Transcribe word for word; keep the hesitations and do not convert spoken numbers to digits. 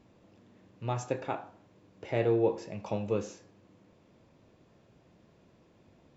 Mastercard Pedal Works and Converse